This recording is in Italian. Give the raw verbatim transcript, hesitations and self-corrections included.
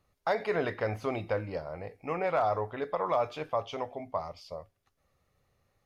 Anche nelle canzoni italiane non è raro che le parolacce facciano comparsa.